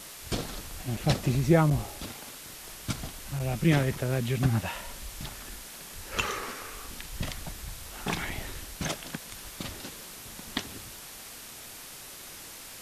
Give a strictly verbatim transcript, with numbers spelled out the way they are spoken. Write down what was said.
Infatti ci siamo alla prima vetta della giornata.